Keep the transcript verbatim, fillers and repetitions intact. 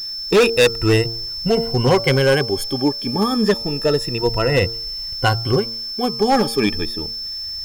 এই এপটোৱে মোৰ ফোনৰ কেমেৰাৰে বস্তুবোৰ কিমান যে সোনকালে চিনিব পাৰে তাক লৈ মই বৰ আচৰিত হৈছোঁ